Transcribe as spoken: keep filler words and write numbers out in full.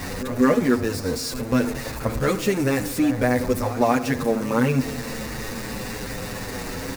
grow your business, but approaching that feedback with a logical mind